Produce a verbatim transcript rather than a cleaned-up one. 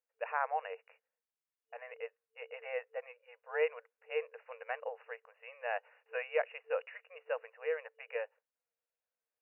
the harmonic, and then it, it, it is, then it, your brain would paint the fundamental frequency in there, so you're actually sort of tricking yourself into hearing a bigger